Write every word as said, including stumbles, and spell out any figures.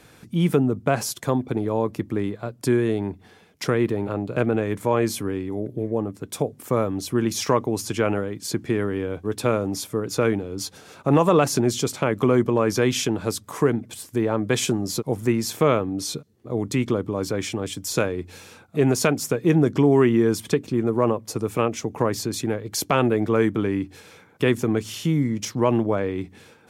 Even the best company, arguably, at doing trading and M and A advisory, or, or one of the top firms, really struggles to generate superior returns for its owners. Another lesson is just how globalization has crimped the ambitions of these firms, or deglobalization, I should say, in the sense that in the glory years, particularly in the run-up to the financial crisis, you know, expanding globally gave them a huge runway